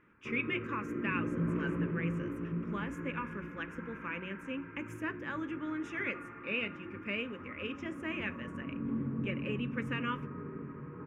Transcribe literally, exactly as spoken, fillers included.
Treatment costs thousands less than braces. Plus, they offer flexible financing, accept eligible insurance, and you can pay with your H S A F S A. Get eighty percent off